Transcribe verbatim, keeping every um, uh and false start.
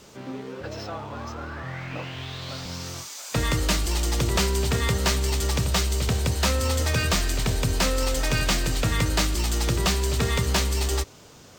That's a song by Sly. No.